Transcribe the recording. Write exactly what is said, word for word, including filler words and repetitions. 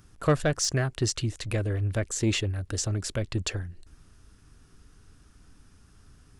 Carfax snapped his teeth together in vexation at this unexpected turn.